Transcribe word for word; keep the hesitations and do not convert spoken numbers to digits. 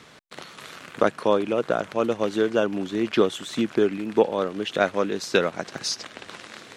و کایلا در حال حاضر در موزه جاسوسی برلین با آرامش در حال استراحت است.